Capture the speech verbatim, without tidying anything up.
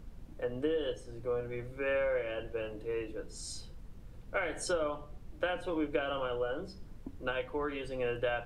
And this is going to be very advantageous. Alright, so that's what we've got on my lens. Nikkor using an adaptive